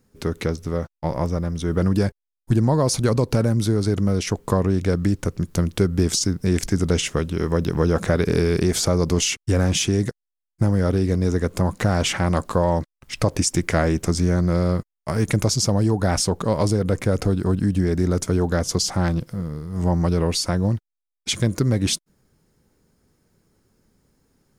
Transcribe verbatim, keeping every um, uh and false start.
től kezdve az elemzőben. Ugye, ugye maga az, hogy adatelemző azért mert sokkal régebbi, tehát mit tudom, több évtizedes vagy, vagy, vagy akár évszázados jelenség. Nem olyan régen nézegettem a ká es há-nak a statisztikáit, az ilyen, egyébként azt hiszem a jogászok, az érdekelt, hogy, hogy ügyvéd, illetve jogászhoz hány van Magyarországon. És egyébként meg is